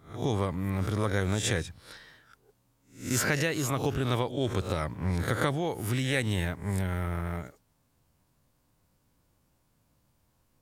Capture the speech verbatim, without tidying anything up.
предлагаю начать. Исходя из накопленного опыта, каково влияние